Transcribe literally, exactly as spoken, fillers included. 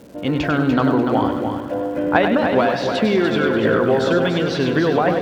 Intern number one. I had met Wes two years earlier while serving as his real-life